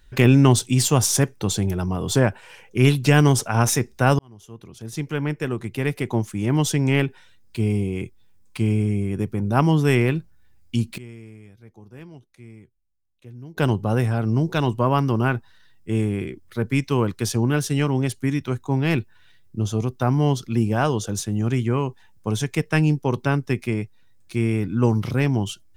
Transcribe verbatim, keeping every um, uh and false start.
que Él nos hizo aceptos en el amado. O sea, Él ya nos ha aceptado a nosotros. Él simplemente lo que quiere es que confiemos en Él, que, que dependamos de Él y que recordemos que, que Él nunca nos va a dejar, nunca nos va a abandonar. Eh, repito, el que se une al Señor, un espíritu es con Él. Nosotros estamos ligados al Señor y yo. Por eso es que es tan importante que, que lo honremos